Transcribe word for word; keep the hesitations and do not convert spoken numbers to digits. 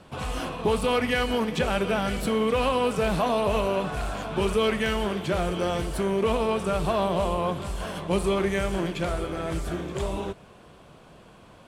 بزرگمون کردن تو روزه ها، بزرگمون کردن تو روزه ها، بزرگمون کردن تو روزه ها.